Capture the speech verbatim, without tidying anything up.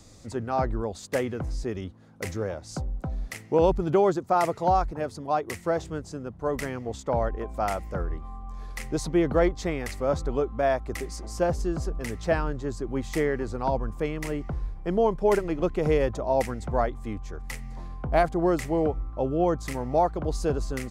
Its inaugural State of the City address. We'll open the doors at five o'clock and have some light refreshments, and the program will start at five thirty. This will be a great chance for us to look back at the successes and the challenges that we've shared as an Auburn family, and more importantly, look ahead to Auburn's bright future. Afterwards, we'll award some remarkable citizens